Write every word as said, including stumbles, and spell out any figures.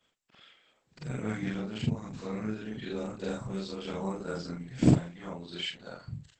در بنگلادش ما همکاران رو داریم که دارن ده ها هزار جوان در زمینه فنی آموزش میدن.